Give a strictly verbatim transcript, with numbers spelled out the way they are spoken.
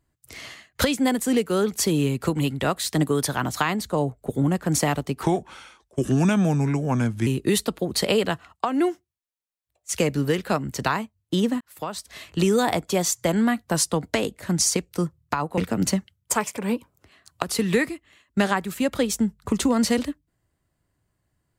Prisen den er tidligere gået til Copenhagen Docs, den er gået til Randers Regnskov, Coronakoncerter punktum d k, Coronamonologerne ved Østerbro Teater, og nu skal jeg byde velkommen til dig, Eva Frost, leder af Jazz Danmark, der står bag konceptet Baggård. Velkommen til. Tak skal du have. Og tillykke med Radio fire-prisen, Kulturens Helte.